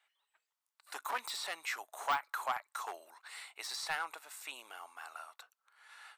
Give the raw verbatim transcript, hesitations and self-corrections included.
The quintessential quack quack call is the sound of a female mallard.